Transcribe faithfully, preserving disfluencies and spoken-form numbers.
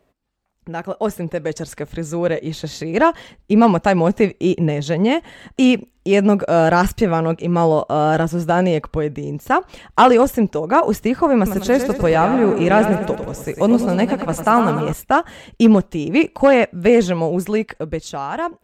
Dakle, osim te bećarske frizure i šešira, imamo taj motiv i neženje i jednog uh, raspjevanog i malo uh, razuzdanijeg pojedinca, ali osim toga u stihovima se često pojavljuju i razni toposi, odnosno nekakva stalna mjesta i motivi koje vežemo uz lik bećara